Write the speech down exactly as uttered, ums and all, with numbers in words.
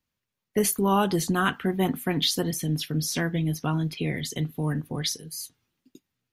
This law does not prevent French citizens from serving as volunteers in foreign forces.